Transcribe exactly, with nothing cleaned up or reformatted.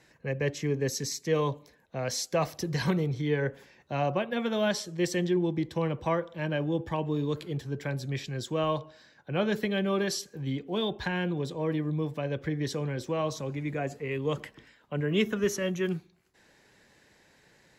And I bet you this is still uh, stuffed down in here. Uh, but nevertheless, this engine will be torn apart, and I will probably look into the transmission as well. Another thing I noticed, the oil pan was already removed by the previous owner as well. So I'll give you guys a look underneath of this engine.